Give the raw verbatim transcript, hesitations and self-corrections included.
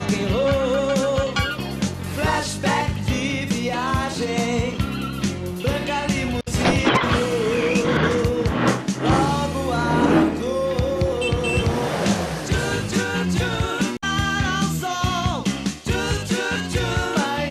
Flashback de viagem, branca limusine, logo arrancou. Tchu, tchu, tchu, para o sol. Tchu, tchu, tchu, vai